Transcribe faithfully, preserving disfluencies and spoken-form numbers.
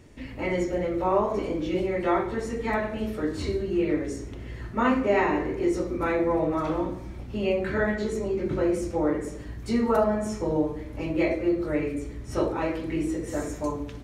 and has been involved in Junior Doctors Academy for two years. My dad is my role model. He encourages me to play sports, do well in school, and get good grades so I can be successful.